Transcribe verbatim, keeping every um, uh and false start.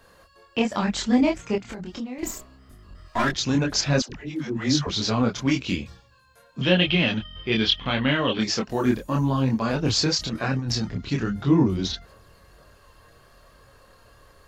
Is Arch Linux good for beginners? Arch Linux has pretty good resources on its wiki. Then again, it is primarily supported online by other system admins and computer gurus.